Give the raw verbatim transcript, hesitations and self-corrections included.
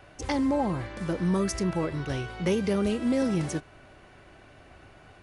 and more. But most importantly, they donate millions of